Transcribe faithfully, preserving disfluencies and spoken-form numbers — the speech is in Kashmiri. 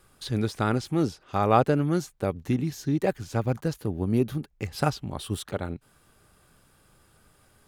ہندوستانس منٛز حالاتن منٛز تبدیلی سۭتۍ اکھ زبردست وۄمید ہنٛد احساس محسوس کران۔